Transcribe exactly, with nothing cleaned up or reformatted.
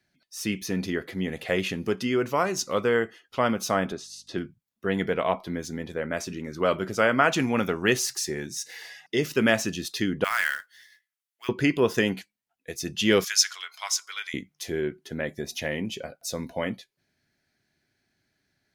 seeps into your communication. But do you advise other climate scientists to bring a bit of optimism into their messaging as well? Because I imagine one of the risks is, if the message is too dire, will people think it's a geophysical impossibility to, to make this change at some point?